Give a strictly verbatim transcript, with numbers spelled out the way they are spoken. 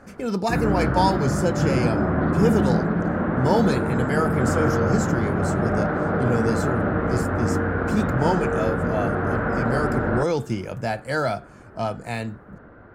You know, the black and white ball was such a um, pivotal moment in American social history. It was sort of the, you know, the sort of this, this peak moment of, uh, of the American royalty of that era, um, and